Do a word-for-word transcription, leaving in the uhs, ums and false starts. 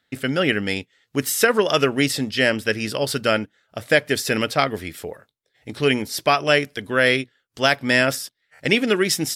familiar to me, with several other recent gems that he's also done effective cinematography for, including Spotlight, The Grey, Black Mass, and even the recent